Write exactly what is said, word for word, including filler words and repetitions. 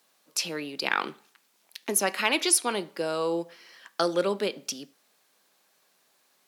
tear you down. And so I kind of just want to go a little bit deep